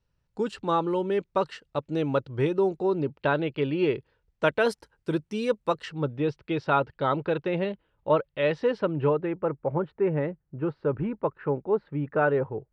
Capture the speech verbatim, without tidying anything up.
कुछ मामलों में पक्ष अपने मतभेदों को निपटाने के लिए तटस्थ तृतीय पक्ष मध्यस्थ के साथ काम करते हैं और ऐसे समझौते पर पहुँचते हैं जो सभी पक्षों को स्वीकार्य हो।